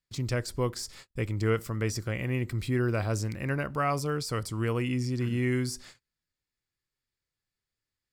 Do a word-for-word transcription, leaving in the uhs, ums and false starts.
teaching textbooks. They can do it from basically any computer that has an internet browser, so it's really easy to use.